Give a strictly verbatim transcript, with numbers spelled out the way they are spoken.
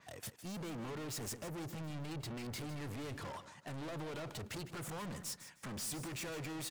eBay Motors has everything you need to maintain your vehicle and level it up to peak performance, from superchargers